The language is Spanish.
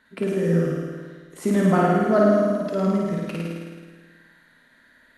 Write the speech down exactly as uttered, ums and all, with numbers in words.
que alrededor. Sin embargo, igual no, no te voy a mentir que